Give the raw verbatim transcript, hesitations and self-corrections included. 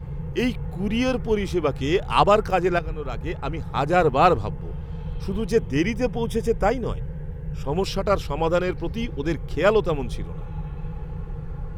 এই কুরিয়ার পরিষেবাকে আবার কাজে লাগানোর আগে আমি হাজারবার ভাবব। শুধু যে দেরিতে পৌঁছেছে তাই নয়, সমস্যাটার সমাধানের প্রতি ওদের খেয়ালও তেমন ছিল না।